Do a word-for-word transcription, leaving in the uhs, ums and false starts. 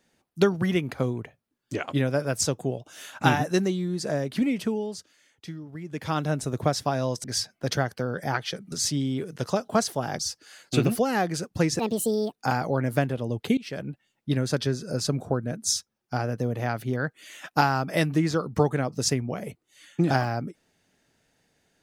they're reading code. Yeah. You know, that that's so cool. Mm-hmm. Uh, then they use uh, community tools to read the contents of the quest files that track their action, to see the quest flags. So mm-hmm. the flags place an N P C uh, or an event at a location, you know, such as uh, some coordinates uh, that they would have here. Um, and these are broken out the same way. Yeah. Um,